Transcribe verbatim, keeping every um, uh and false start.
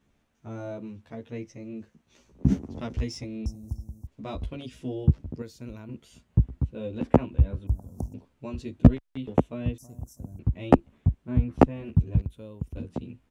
um, calculating by placing about twenty-four redstone lamps. So let's count it as one, two, three, four, five, six, seven, eight, nine, ten, eleven, twelve, thirteen.